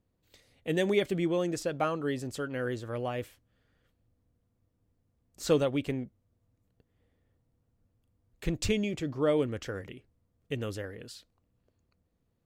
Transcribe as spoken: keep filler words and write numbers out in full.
And then we have to be willing to set boundaries in certain areas of our life so that we can continue to grow in maturity in those areas.